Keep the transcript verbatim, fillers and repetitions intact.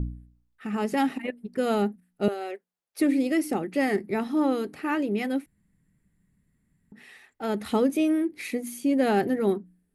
还好像还有一个呃，就是一个小镇，然后它里面的呃淘金时期的那种。